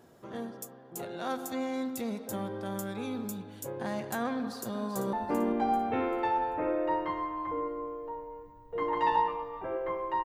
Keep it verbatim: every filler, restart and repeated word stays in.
Your loving totally me. I am so.